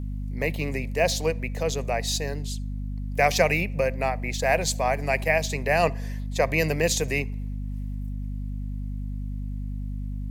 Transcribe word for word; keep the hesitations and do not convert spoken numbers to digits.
making thee desolate because of thy sins. Thou shalt eat, but not be satisfied, and thy casting down shall be in the midst of thee.